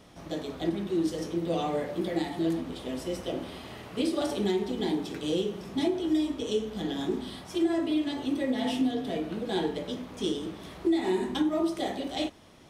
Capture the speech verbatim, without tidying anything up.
that it introduces into our international judicial system. This was in nineteen ninety-eight. nineteen ninety-eight pa lang, sinabi ng International Tribunal, the I C T I, na ang Rome Statute ay